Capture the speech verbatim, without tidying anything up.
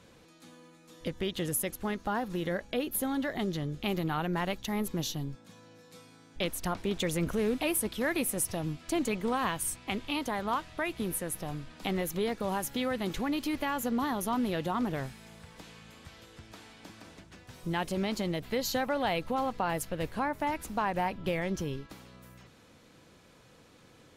It features a six point five liter eight-cylinder engine and an automatic transmission. Its top features include a security system, tinted glass, an anti-lock braking system, and this vehicle has fewer than twenty-two thousand miles on the odometer. Not to mention that this Chevrolet qualifies for the Carfax buyback guarantee.